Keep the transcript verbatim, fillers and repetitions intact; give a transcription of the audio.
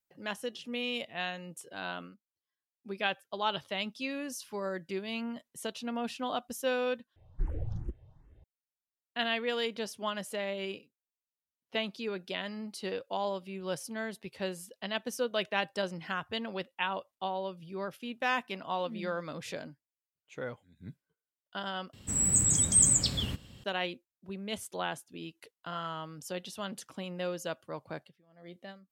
messaged me, and um, we got a lot of thank yous for doing such an emotional episode. And I really just want to say thank you again to all of you listeners, because an episode like that doesn't happen without all of your feedback and all of mm-hmm. your emotion. True. Mm-hmm. Um, that I we missed last week. Um, so I just wanted to clean those up real quick if you want to read them.